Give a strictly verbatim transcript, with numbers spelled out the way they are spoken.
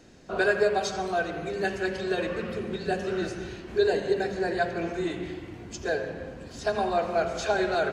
Belediye başkanları, milletvekilleri, bütün milletimiz böyle yemekler yapıldı, işte semavarlar, çaylar.